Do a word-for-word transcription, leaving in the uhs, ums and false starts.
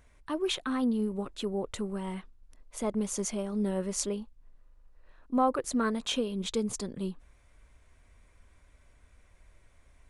"I wish I knew what you ought to wear," said Missus Hale nervously. Margaret's manner changed instantly.